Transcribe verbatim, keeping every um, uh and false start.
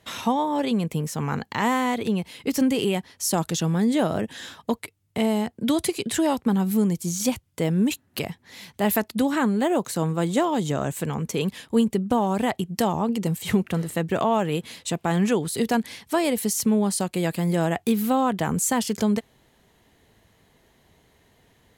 har, ingenting som man är, ingen, utan det är saker som man gör. Och eh, då tycker, tror jag att man har vunnit jättemycket. Därför att då handlar det också om vad jag gör för någonting. Och inte bara idag, den fjortonde februari, köpa en ros. Utan vad är det för små saker jag kan göra i vardagen, särskilt om det